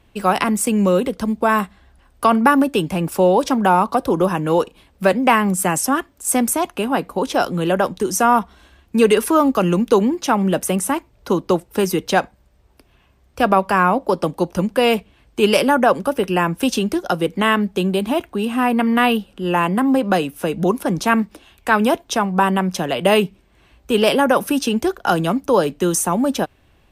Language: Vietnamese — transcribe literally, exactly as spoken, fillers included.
gói an sinh mới được thông qua, còn ba mươi tỉnh, thành phố, trong đó có thủ đô Hà Nội, vẫn đang rà soát, xem xét kế hoạch hỗ trợ người lao động tự do. Nhiều địa phương còn lúng túng trong lập danh sách, thủ tục phê duyệt chậm. Theo báo cáo của Tổng cục Thống kê, tỷ lệ lao động có việc làm phi chính thức ở Việt Nam tính đến hết quý hai năm nay là năm mươi bảy phẩy bốn phần trăm, cao nhất trong ba năm trở lại đây. Tỷ lệ lao động phi chính thức ở nhóm tuổi từ sáu mươi trở